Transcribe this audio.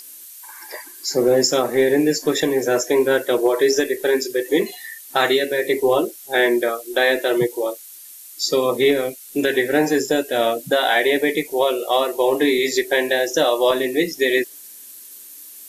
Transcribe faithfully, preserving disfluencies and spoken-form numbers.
So guys, uh, here in this question is asking that uh, what is the difference between adiabatic wall and uh, diathermic wall. So here the difference is that uh, the adiabatic wall or boundary is defined as the wall in which there is